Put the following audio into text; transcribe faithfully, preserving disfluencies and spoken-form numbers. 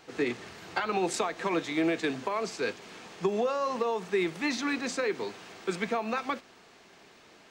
The Animal Psychology Unit in Barnstead, the world of the visually disabled has become that much